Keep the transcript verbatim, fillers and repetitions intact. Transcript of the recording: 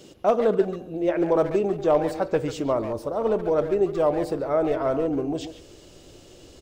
أغلب يعني مربين الجاموس حتى في شمال مصر، أغلب مربين الجاموس الآن يعانون من مشكلة